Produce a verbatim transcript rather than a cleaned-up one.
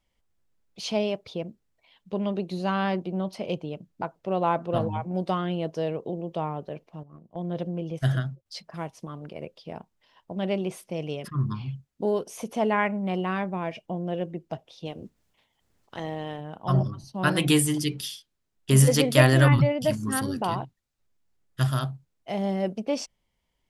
şey yapayım. Bunu bir güzel bir nota edeyim. Bak buralar buralar Tamam. Mudanya'dır, Uludağ'dır falan. Onların bir listesini Aha, çıkartmam gerekiyor. Onları listeleyeyim. tamam. Bu siteler neler var onlara bir bakayım. Ee, ondan Tamam. Ben de sonra gezilecek gezilecek gezilecek yerlere yerleri de bakayım sen bak. Bursa'daki. Aha. Ee, bir de